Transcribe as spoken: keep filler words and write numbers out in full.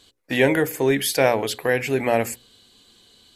The younger Philippe's style was gradually modified.